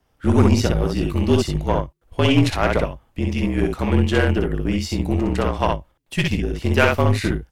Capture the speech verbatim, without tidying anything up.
如果你想了解更多情况，欢迎查找并订阅 Common Gender 的微信公众账号，具体的添加方式